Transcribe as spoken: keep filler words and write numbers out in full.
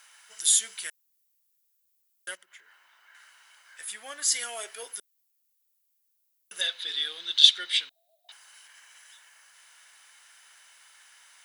the soup can temperature. If you want to see how I built the, that video in the description.